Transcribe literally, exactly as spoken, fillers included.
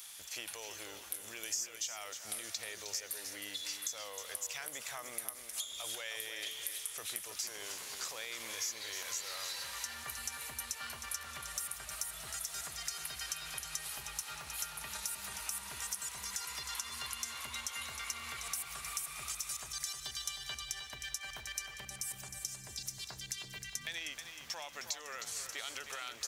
people who really search out new tables every week. So it can become a way for people to claim this city as their own. Any proper tour of the underground